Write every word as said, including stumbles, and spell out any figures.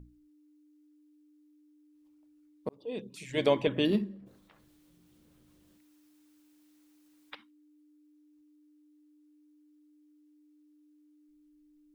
Ok, tu jouais dans quel pays?